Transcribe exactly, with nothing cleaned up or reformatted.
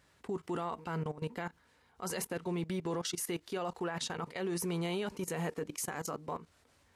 Purpura pannonica, az esztergomi bíborosi szék kialakulásának előzményei a tizenhetedik században.